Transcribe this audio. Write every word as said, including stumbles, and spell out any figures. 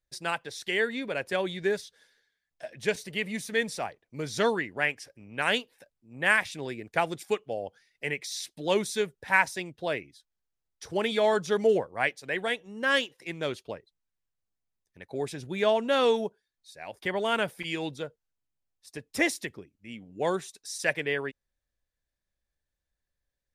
not to scare you, but I tell you this uh, just to give you some insight. Missouri ranks ninth nationally in college football in explosive passing plays, twenty yards or more, right? So they rank ninth in those plays. And, of course, as we all know, South Carolina fields statistically the worst secondary